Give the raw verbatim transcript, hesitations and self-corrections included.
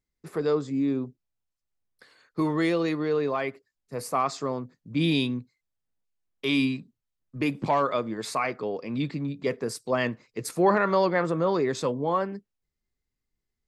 for those of you who really, really like testosterone being a big part of your cycle, and you can get this blend. It's four hundred milligrams a milliliter. So one